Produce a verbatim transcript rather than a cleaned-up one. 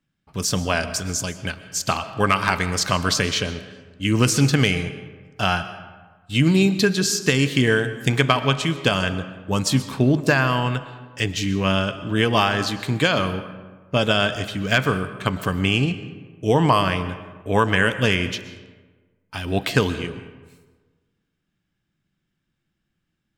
with some webs and is like, no, stop. We're not having this conversation. You listen to me. Uh, you need to just stay here, think about what you've done. Once you've cooled down and you uh, realize you can go. But uh, if you ever come from me or mine or Merit Lage, I will kill you.